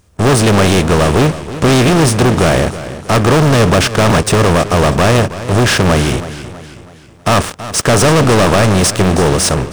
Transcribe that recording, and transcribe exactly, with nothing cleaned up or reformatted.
Возле моей головы появилась другая, огромная башка матерого алабая, выше моей. «Аф», — сказала голова низким голосом.